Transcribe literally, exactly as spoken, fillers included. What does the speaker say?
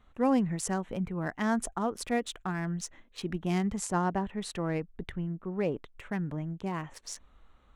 Throwing herself into her aunt's outstretched arms, she began to sob out her story between great trembling gasps.